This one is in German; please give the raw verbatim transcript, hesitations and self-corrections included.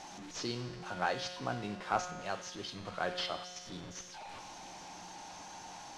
zehn erreicht man den kassenärztlichen Bereitschaftsdienst.